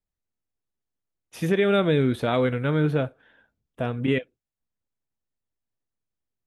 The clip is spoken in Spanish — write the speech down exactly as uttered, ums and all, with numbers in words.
Sí sería una medusa. Ah, bueno, una medusa también.